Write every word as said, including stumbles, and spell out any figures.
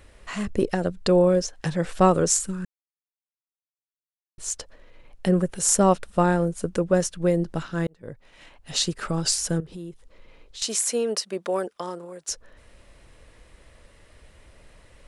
happy out of doors at her father's side, and with the soft violence of the west wind behind her as she crossed some heath, she seemed to be borne onwards